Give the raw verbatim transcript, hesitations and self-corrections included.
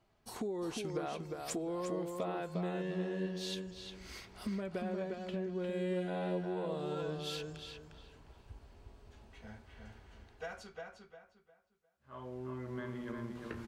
course, about, about four, four or five, five minutes, minutes, I'm right back, right back to where I was. Okay, okay. That's a, that's a, that's a, that's a, how many of them?